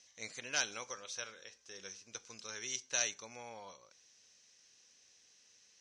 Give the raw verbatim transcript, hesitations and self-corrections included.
en general, ¿no? Conocer este, los distintos puntos de vista y cómo